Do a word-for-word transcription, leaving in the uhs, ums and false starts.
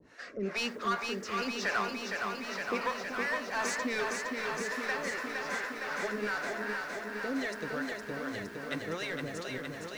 and be confrontational. People urge us to defend one another. Then there's the word, and earlier in this,